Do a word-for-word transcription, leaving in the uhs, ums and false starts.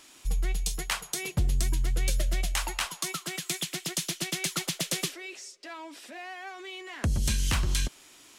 Freaks don't fail me now.